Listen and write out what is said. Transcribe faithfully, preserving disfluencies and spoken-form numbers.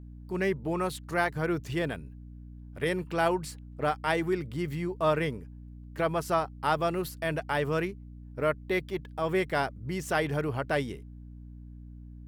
कुनै बोनस ट्र्याकहरू थिएनन्, rain clouds raw I will give you a ring क्रमशः आबनुस end ivory raw take it अवेका B साइडहरू हटाइए।